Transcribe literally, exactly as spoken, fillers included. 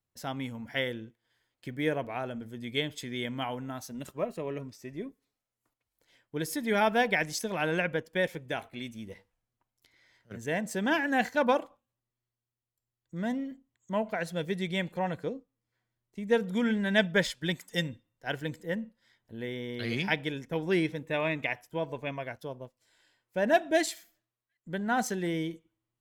اساميهم حيل كبيره بعالم الفيديو جيمز كذي، جمعوا الناس النخبه سووا لهم استديو، والاستديو هذا قاعد يشتغل على لعبه بيرفكت دارك الجديده. زين سمعنا خبر من موقع اسمه فيديو جيم كرونيكل، تقدر تقول انه نبش بلينكد ان. تعرف لينكد ان اللي أيه؟ حق التوظيف، انت وين قاعد تتوظف وين ما قاعد تتوظف، فنبش بالناس اللي